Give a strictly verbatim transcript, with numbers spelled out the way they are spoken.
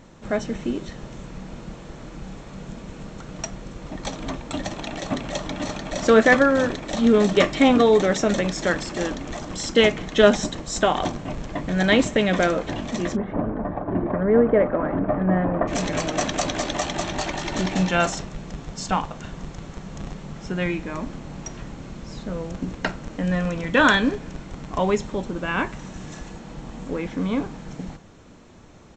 Cross your feet. So if ever you get tangled or something starts to stick, just stop. And the nice thing about these machines is you can really get it going, and then you know, you can just stop. So there you go. So, and then when you're done, always pull to the back, away from you.